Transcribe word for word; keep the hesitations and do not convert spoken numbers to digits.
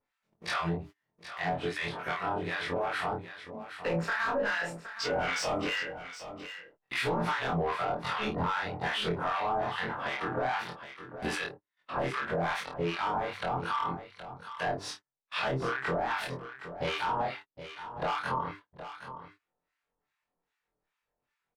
Thanks for having us. If you want to find out more about Tony and I, Ashley Carlisle, and Hyperdraft, visit hyperdraft A I dot com. That's hyperdraft A I dot com.